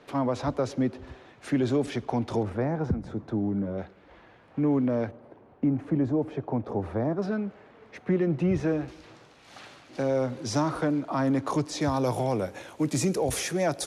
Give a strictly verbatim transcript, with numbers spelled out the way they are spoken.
Was hat das mit philosophischen Kontroversen zu tun? Nun, in philosophischen Kontroversen spielen diese äh, Sachen eine kruziale Rolle. Und die sind oft schwer